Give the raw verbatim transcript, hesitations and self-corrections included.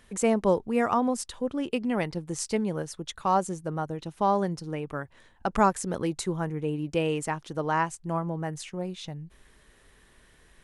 Example, we are almost totally ignorant of the stimulus which causes the mother to fall into labor approximately two hundred eighty days after the last normal menstruation.